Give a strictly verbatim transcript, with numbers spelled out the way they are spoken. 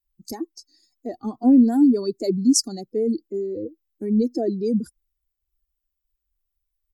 quatre, euh, en un an, ils ont établi ce qu'on appelle euh, un État libre